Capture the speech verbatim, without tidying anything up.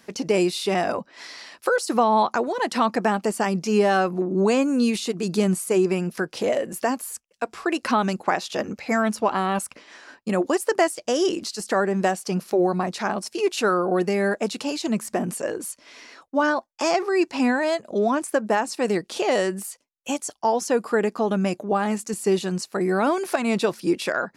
today's show. First of all, I want to talk about this idea of when you should begin saving for kids. That's a pretty common question. Parents will ask, you know, what's the best age to start investing for my child's future or their education expenses? While every parent wants the best for their kids, it's also critical to make wise decisions for your own financial future.